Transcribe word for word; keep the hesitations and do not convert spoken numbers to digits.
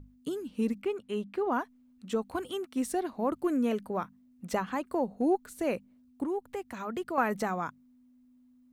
ᱤᱧ ᱦᱤᱨᱠᱟᱹᱧ ᱟᱹᱭᱠᱟᱹᱣᱟ ᱡᱚᱠᱷᱚᱱ ᱤᱧ ᱠᱤᱥᱟᱹᱬ ᱦᱚᱲ ᱠᱚᱧ ᱧᱮᱞ ᱠᱚᱣᱟ ᱡᱟᱦᱟᱸᱭ ᱠᱚ ᱦᱩᱠ ᱥᱮ ᱠᱨᱩᱠ ᱛᱮ ᱠᱟᱹᱣᱰᱤ ᱠᱚ ᱟᱨᱡᱟᱣᱟ ᱾